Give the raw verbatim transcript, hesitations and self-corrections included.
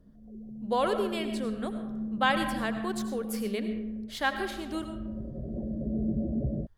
বড়দিনের জন্য বাড়ি ঝাড়পোছ করছিলেন শাঁখাসিঁদুর